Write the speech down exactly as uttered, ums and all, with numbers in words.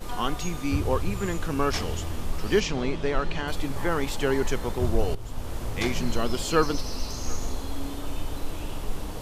On T V or even in commercials, traditionally they are cast in very stereotypical roles. Asians are the servants,